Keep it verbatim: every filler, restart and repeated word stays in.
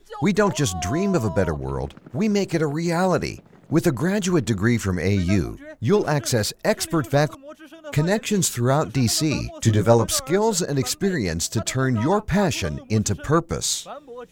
We don't just dream of a better world, we make it a reality. With a graduate degree from A U, you'll access expert faculty, connections throughout D C to develop skills and experience to turn your passion into purpose.